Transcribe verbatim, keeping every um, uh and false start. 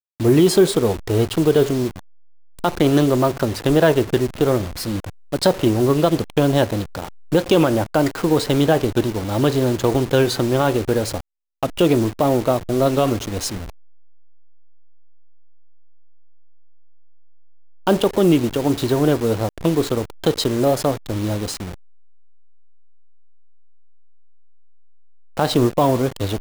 멀리 있을수록 대충 그려줍니다. 앞에 있는 것만큼 세밀하게 그릴 필요는 없습니다. 어차피 원근감도 표현해야 되니까 몇 개만 약간 크고 세밀하게 그리고 나머지는 조금 덜 선명하게 그려서 앞쪽에 물방울과 공간감을 주겠습니다. 안쪽 꽃잎이 조금 지저분해 보여서 펑붓으로 붓터치를 넣어서 정리하겠습니다. 다시 물방울을 계속